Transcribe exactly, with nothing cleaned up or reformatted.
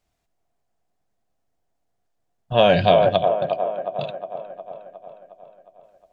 はいはいはいはいはいはい。